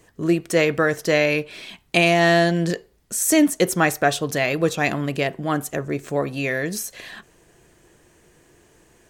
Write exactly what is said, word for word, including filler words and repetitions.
leap day, birthday. And since it's my special day, which I only get once every four years,